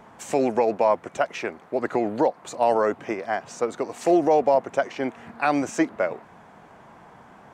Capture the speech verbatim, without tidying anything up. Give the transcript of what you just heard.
full roll bar protection, what they call R O P S, R O P S. So it's got the full roll bar protection and the seat belt.